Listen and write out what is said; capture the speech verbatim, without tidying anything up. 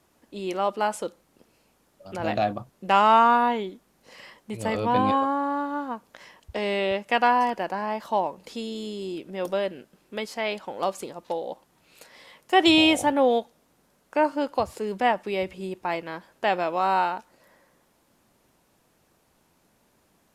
อีรอบล่าสุดนั่นแหละได้ปะได้ดีใจมากเออก็ได้แต่ได้ของที่เมลเบิร์นไม่ใช่ของรอบสิงคโปร์ก็ดีอ๋อสนุกก็คือกดซื้อแบบ วี ไอ พี ไปนะแต่แบบว่า